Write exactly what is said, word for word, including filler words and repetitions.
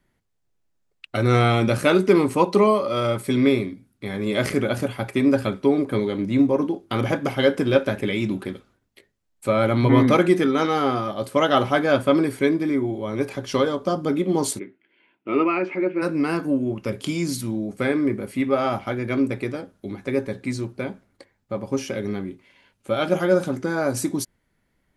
انا دخلت من فتره آه، فيلمين، يعني اخر اخر حاجتين دخلتهم كانوا جامدين برضو. انا بحب حاجات اللي هي بتاعت العيد وكده، فلما امم. بتارجت ان انا اتفرج على حاجه فاميلي فريندلي وهنضحك شويه وبتاع بجيب مصري. لو انا بقى عايز حاجه فيها دماغ وتركيز وفاهم، يبقى فيه بقى حاجه جامده كده ومحتاجه تركيز وبتاع، فبخش اجنبي. فاخر حاجه دخلتها سيكو.